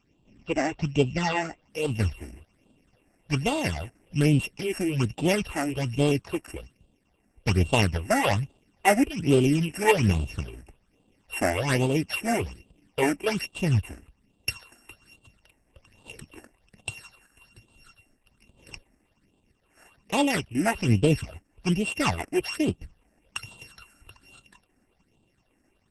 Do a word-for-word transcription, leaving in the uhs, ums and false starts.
that I could devour everything. Devour means eating with great hunger very quickly. But if I devour, I wouldn't really enjoy my food. So I will eat slowly, or at least gently. I like nothing better than to start with soup.